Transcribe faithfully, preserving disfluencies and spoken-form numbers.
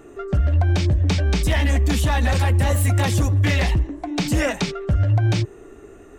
Tiens-nous touche à la radelle, c'est qu'à choper. Yeah.